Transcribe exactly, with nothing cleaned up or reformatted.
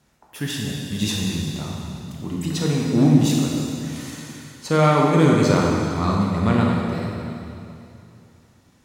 출신의 뮤지션들입니다. 우리 피처링 오은미 씨까지. 자, 오늘의 의자 마음이 메말라갈 때